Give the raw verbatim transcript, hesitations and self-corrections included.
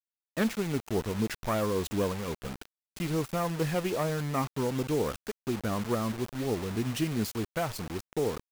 Entering the court on which Piero's dwelling opened, Tito found the heavy iron knocker on the door thickly bound round with wool and ingeniously fastened with cords.